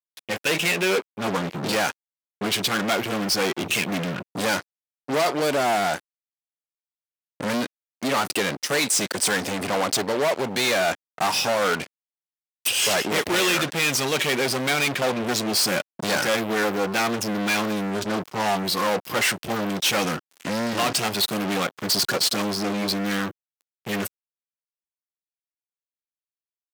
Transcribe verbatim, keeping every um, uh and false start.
If they can't do it, nobody can do it. Yeah. We should turn it back to them and say, it can't be done. Yeah. What would, uh, I mean, you don't have to get into trade secrets or anything if you don't want to, but what would be a, a hard, like, it really depends on, look, hey, there's a mounting called invisible set, yeah. okay, where the diamonds in the mounting, there's no prongs, they're all pressure point on each other. Mm. A lot of times it's going to be like princess cut stones they'll use in there. And